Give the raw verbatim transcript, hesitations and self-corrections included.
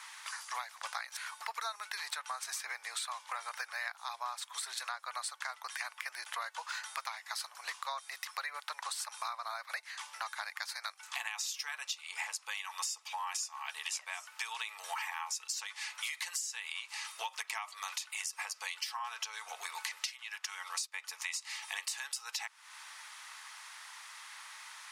रहेको बताइन्छ। उपप्रधानमन्त्री Richard माल्से seven न्युजसँग कुरा गर्दै नयाँ आवासको सृजना गर्न सरकारको ध्यान केन्द्रित रहेको बताएका छन्। उनले कर नीति परिवर्तनको सम्भावनालाई पनि नकारेका छैनन्। And our strategy has been on the supply side. It is about building more houses. So you can see what the government is has been trying to do, what we will continue to do in respect of this. And in terms of the tax